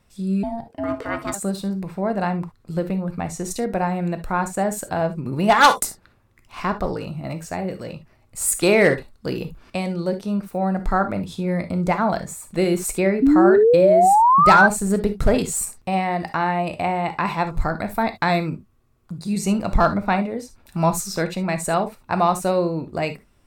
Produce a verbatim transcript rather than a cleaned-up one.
few podcast listeners before that I'm living with my sister, but I am in the process of moving out happily and excitedly, scaredly, and looking for an apartment here in Dallas. The scary part is Dallas is a big place, and I uh, I have apartment find I'm using apartment finders. I'm also searching myself. I'm also like